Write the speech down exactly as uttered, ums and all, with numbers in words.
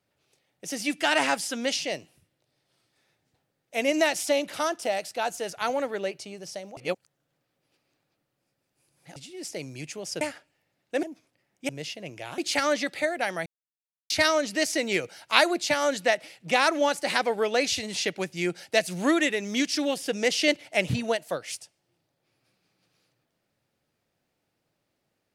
It says you've got to have submission. And in that same context, God says, I want to relate to you the same way. Did you just say mutual submission? Yeah. Let me, yeah. Submission in God. Let me challenge your paradigm right here. Challenge this in you. I would challenge that God wants to have a relationship with you that's rooted in mutual submission, and he went first.